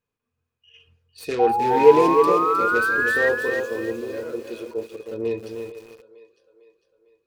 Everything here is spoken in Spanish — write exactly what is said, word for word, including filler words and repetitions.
Se volvió violento y fue expulsado por su familia ante su comportamiento.